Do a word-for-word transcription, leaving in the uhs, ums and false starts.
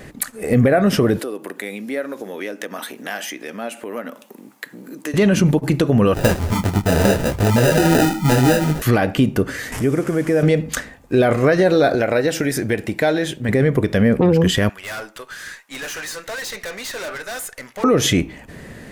En verano sobre todo, porque en invierno, como había el tema del gimnasio y demás, pues bueno, te llenas un poquito como los flaquito. Yo creo que me quedan bien las rayas, la, las rayas verticales, me quedan bien porque también uh-huh. pues que sea muy alto. Y las horizontales en camisa, la verdad, en polo sí.